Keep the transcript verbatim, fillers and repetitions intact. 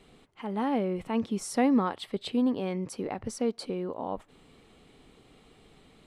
Hello, thank you so much for tuning in to episode two of